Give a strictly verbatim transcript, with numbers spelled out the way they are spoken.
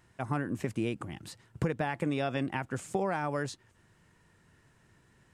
one hundred fifty-eight grams. Put it back in the oven. After four hours,